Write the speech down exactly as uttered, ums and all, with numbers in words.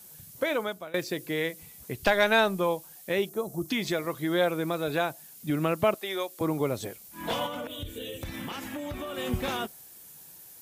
Pero me parece que está ganando eh, con justicia el rojiverde, más allá de un mal partido, por un gol a cero.